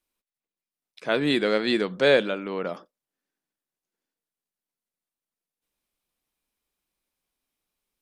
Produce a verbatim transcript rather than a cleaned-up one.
Capito, capito, bella allora.